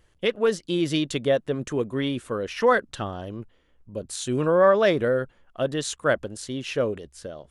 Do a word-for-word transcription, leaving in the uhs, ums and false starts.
It was easy to get them to agree for a short time, but sooner or later a discrepancy showed itself.